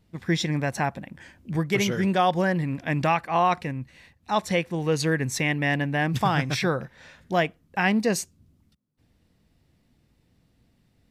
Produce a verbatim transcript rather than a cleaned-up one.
appreciating that's happening. We're getting sure. Green Goblin and, and Doc Ock, and I'll take the Lizard and Sandman and them. Fine, sure. Like, I'm just...